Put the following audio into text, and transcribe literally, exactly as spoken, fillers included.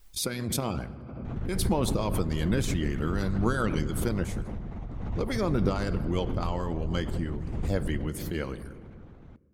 Same time. It's most often the initiator and rarely the finisher. Living on a diet of willpower will make you heavy with failure.